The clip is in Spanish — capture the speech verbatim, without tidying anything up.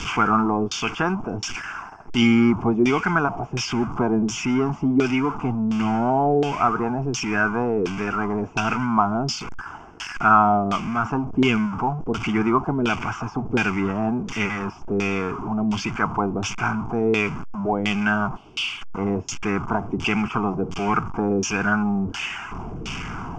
fueron los ochentas. Y pues yo digo que me la pasé súper, en sí, en sí, yo digo que no habría necesidad de, de regresar más, uh, más el tiempo, porque yo digo que me la pasé súper bien, este, una música pues bastante buena, este, practiqué mucho los deportes, eran